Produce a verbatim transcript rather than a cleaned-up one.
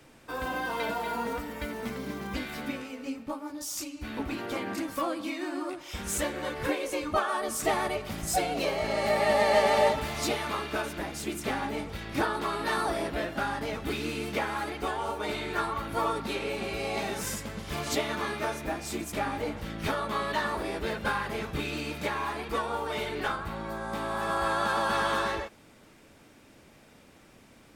See what we can do for you. Send the crazy water static, sing it. Jam on cause Backstreet's got it. Come on now everybody, we've got it going on for years. Jam on cause Backstreet's got it. Come on now everybody, we've got it going on.